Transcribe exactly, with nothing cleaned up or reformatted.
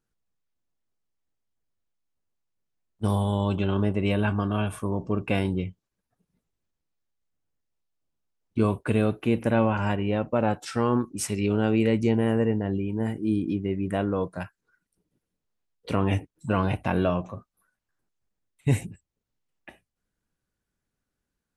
No, yo no metería las manos al fuego por Kanye. Yo creo que trabajaría para Trump y sería una vida llena de adrenalina y, y de vida loca. Trump, es- Trump está loco.